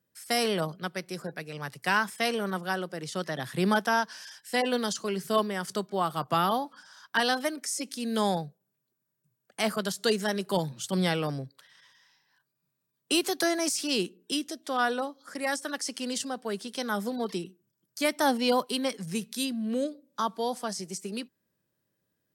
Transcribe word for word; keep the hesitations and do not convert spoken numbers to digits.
Θέλω να πετύχω επαγγελματικά, θέλω να βγάλω περισσότερα χρήματα, θέλω να ασχοληθώ με αυτό που αγαπάω, αλλά δεν ξεκινώ έχοντας το ιδανικό στο μυαλό μου. Είτε το ένα ισχύει, είτε το άλλο, χρειάζεται να ξεκινήσουμε από εκεί και να δούμε ότι και τα δύο είναι δική μου απόφαση τη στιγμή